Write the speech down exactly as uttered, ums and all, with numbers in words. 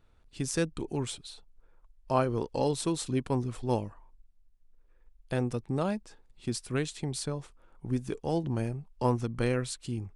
He said to Ursus, "I will also sleep on the floor." And at night he stretched himself with the old man on the bear skin.